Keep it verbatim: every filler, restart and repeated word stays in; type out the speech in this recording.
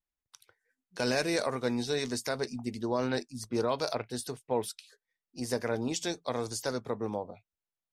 Galeria organizuje wystawy indywidualne i zbiorowe artystów polskich i zagranicznych oraz wystawy problemowe.